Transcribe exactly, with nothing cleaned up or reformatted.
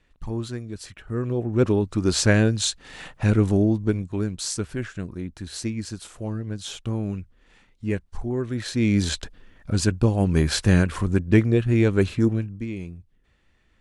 posing its eternal riddle to the sands, had of old been glimpsed sufficiently to seize its form and stone, yet poorly seized, as a doll may stand for the dignity of a human being.